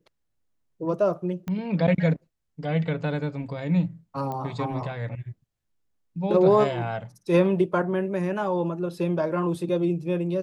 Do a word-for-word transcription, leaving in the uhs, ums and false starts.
तो बता अपनी। हम्म गाइड कर गाइड करता रहता है तुमको, है नहीं? हाँ फ्यूचर में हाँ। क्या करना है। वो मतलब तो है वो यार। सेम डिपार्टमेंट में है ना वो, मतलब सेम बैकग्राउंड उसी का भी इंजीनियरिंग है,